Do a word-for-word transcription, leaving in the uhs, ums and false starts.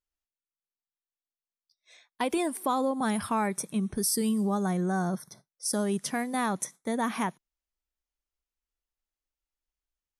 I didn't follow my heart in pursuing what I loved, so it turned out that I had